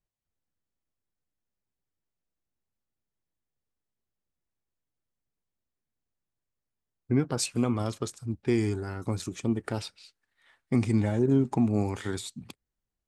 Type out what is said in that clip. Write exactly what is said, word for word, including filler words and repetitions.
A mí me apasiona más bastante la construcción de casas. En general, como